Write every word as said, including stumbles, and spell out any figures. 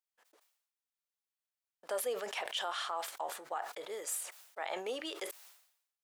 doesn't even capture half of what it is, right? And maybe it's